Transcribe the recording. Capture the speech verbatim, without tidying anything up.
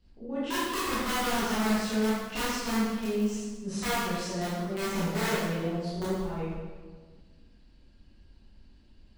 Would you keep the headlights on, sir, just in case the starter said there is a bird in his blowpipe?